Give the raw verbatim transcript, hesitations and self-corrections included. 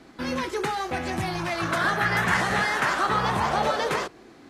What you want, what you really, really want. I wanna, I wanna, I wanna, I wanna.